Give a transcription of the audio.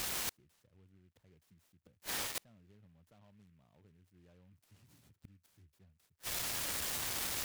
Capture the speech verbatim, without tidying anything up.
写起来，或是开个记事本，像有些什么账号密码，我可能就是要用记事机制这样子。